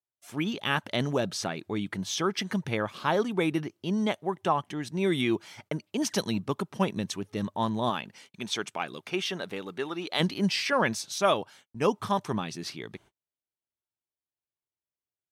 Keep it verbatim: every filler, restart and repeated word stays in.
free app and website where you can search and compare highly rated in-network doctors near you and instantly book appointments with them online. You can search by location, availability, and insurance, so no compromises here.